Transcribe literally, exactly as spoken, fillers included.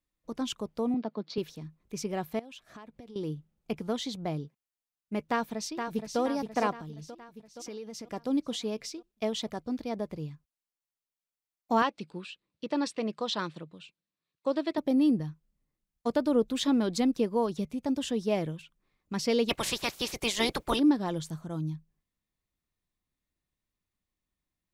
Όταν σκοτώνουν τα κοτσίφια, της συγγραφέως Harper Lee, εκδόσεις Bell. Μετάφραση Βικτόρια Τράπαλη, σελίδες εκατόν είκοσι έξι έως εκατόν τριάντα τρία. Ο Άττικους ήταν ασθενικός άνθρωπος. Κόντευε τα πενήντα. Όταν το ρωτούσαμε ο Τζεμ και εγώ γιατί ήταν τόσο γέρος, μας έλεγε πως είχε αρχίσει τη ζωή του πολύ μεγάλο στα χρόνια.